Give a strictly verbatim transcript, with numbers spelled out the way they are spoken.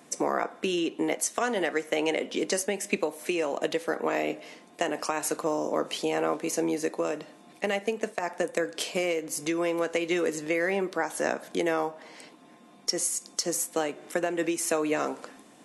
it's more upbeat and it's fun and everything, and it, it just makes people feel a different way than a classical or piano piece of music would. And I think the fact that they're kids doing what they do is very impressive, you know, to, to like, for them to be so young.